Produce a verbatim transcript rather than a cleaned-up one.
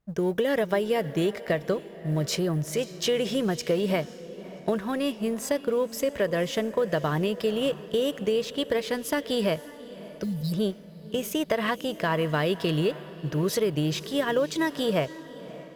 दोगला रवैया देखकर तो मुझे उनसे चिढ़ ही मच गई है। उन्होंने हिंसक रूप से प्रदर्शन को दबाने के लिए एक देश की प्रशंसा की है, तो वहीं इसी तरह की कार्रवाई के लिए दूसरे देश की आलोचना की है।